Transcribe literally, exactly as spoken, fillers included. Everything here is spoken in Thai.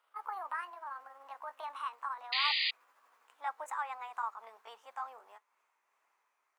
ถ้ากูอยู่บ้านดีกว่ามึงเดี๋ยวกูเตรียมแผนต่อเลยว่าแล้วกูจะเอายังไงต่อกับหนึ่งปีที่ต้องอยู่เนี่ย